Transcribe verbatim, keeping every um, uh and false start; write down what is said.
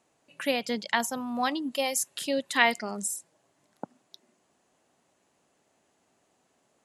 Created as Monegasque titles.